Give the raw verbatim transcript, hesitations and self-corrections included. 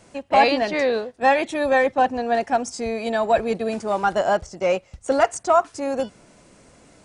Pertinent. Very true. Very true, very pertinent when it comes to, you know, what we're doing to our Mother Earth today. So let's talk to the